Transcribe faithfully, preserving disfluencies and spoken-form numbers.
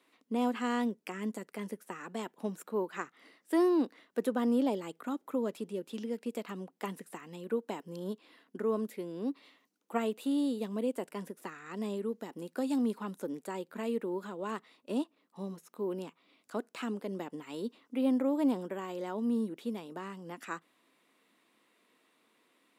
แนวทางการจัดการศึกษาแบบโฮมสคูลค่ะซึ่งปัจจุบันนี้หลายๆครอบครัวทีเดียวที่เลือกที่จะทำการศึกษาในรูปแบบนี้รวมถึงใครที่ยังไม่ได้จัดการศึกษาในรูปแบบนี้ก็ยังมีความสนใจใคร่รู้ค่ะว่าเอ๊ะโฮมสคูลเนี่ยเขาทำกันแบบไหนเรียนรู้กันอย่างไรแล้วมีอยู่ที่ไหนบ้างนะคะ